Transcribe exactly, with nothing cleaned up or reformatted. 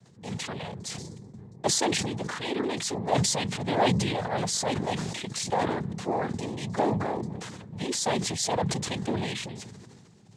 Essentially, the creator makes a website for their idea on a site like Kickstarter or Indiegogo. These sites are set up to take donations.